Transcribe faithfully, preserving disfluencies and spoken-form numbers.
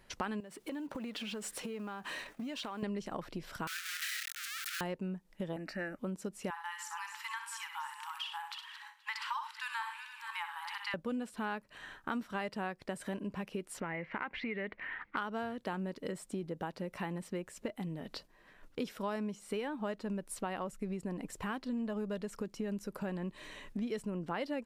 Spannendes innenpolitisches Thema. Wir schauen nämlich auf die Frage, bleiben Rente und Sozialleistungen finanzierbar in Deutschland? Mit hauchdünner Mehrheit hat der Bundestag am Freitag das Rentenpaket zwei verabschiedet, aber damit ist die Debatte keineswegs beendet. Ich freue mich sehr, heute mit zwei ausgewiesenen Expertinnen darüber diskutieren zu können, wie es nun weitergeht